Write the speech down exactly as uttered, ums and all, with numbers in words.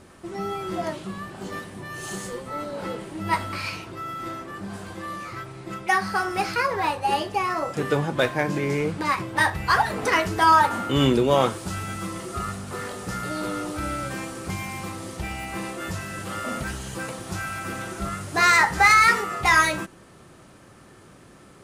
Con không biết hát bài đấy đâu. Thì Tùng hát bài khác đi. Bài bài ốc thật con. Ừ đúng rồi.